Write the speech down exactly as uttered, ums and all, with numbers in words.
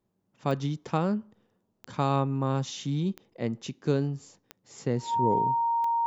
Fajitas Kamameshi and Chicken Casserole